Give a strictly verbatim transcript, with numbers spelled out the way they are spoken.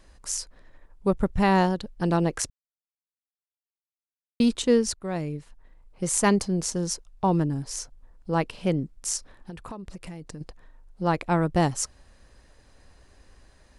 were prepared and unexpected. Speeches grave, his sentences ominous, like hints, and complicated, like arabesque.